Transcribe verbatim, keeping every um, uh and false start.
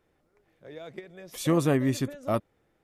Все зависит от